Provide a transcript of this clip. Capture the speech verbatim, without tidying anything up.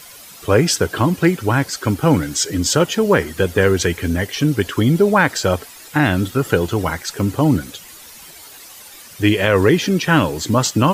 Place the complete wax components in such a way that there is a connection between the wax up and the filter wax component. The aeration channels must not